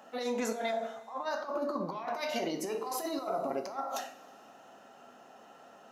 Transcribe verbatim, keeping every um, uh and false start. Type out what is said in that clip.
Increase गर्ने। अब तपाईको गर्दाखेरि चाहिँ कसरी गर्न पर्यो त